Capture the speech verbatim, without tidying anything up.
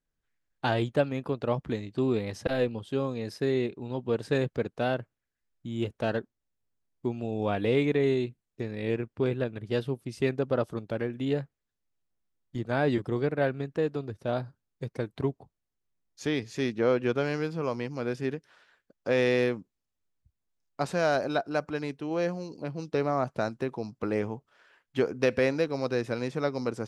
Ahí también encontramos plenitud, en esa emoción, ese uno poderse despertar y estar como alegre, tener pues la energía suficiente para afrontar el día. Y nada, yo creo que realmente es donde está, está el truco. Sí, sí, yo, yo también pienso lo mismo, es decir, eh, o sea, la, la plenitud es un, es un tema bastante complejo. Yo, depende, como te decía al inicio de la conversación,